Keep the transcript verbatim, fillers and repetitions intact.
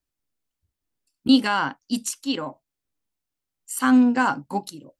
にがいちキロ、さんがごキロ。